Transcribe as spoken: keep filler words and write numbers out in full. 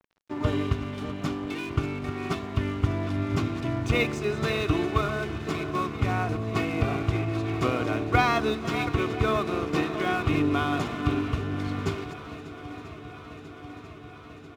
Takes his little work, people gotta pay our dues, but I'd rather drink of your love than drown in my